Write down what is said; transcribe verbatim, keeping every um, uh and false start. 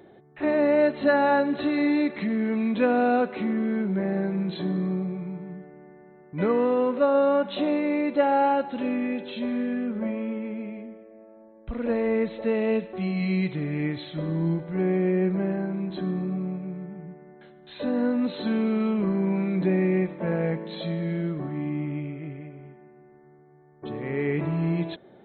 Etanticum documentum novo cedat ricui, prestet fide supplementum, sensum defectui.